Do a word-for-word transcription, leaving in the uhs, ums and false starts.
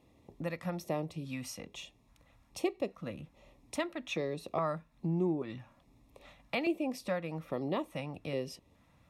that it comes down to usage. Typically, temperatures are null. Anything starting from nothing is